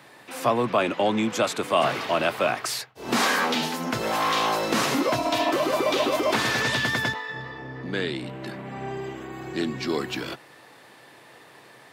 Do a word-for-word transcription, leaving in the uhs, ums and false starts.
Followed by an all-new Justified on F X. Made in Georgia.